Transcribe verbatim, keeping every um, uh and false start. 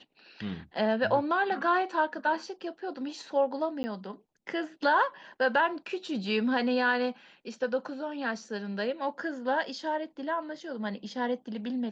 Hımm. Eee, ve Evet. onlarla gayet arkadaşlık yapıyordum, hiç sorgulamıyordum. Kızla ve ben küçücüğüm, hani, yani, işte, dokuz on yaşlarındayım. O kızla işaret dili anlaşıyordum. Hani, işaret dili bilme